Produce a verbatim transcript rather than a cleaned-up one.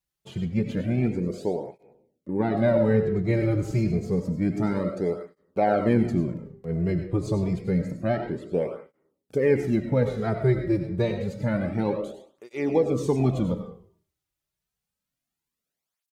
you to get your hands in the soil. Right now we're at the beginning of the season, so it's a good time to dive into it and maybe put some of these things to practice. But to answer your question, I think that that just kind of helped. It wasn't so much of a